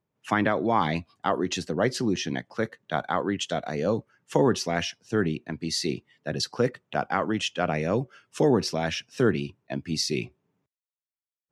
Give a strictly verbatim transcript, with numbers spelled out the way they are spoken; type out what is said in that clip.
Find out why Outreach is the right solution at click.outreach.io forward slash 30 MPC. That is click.outreach.io forward slash 30 MPC.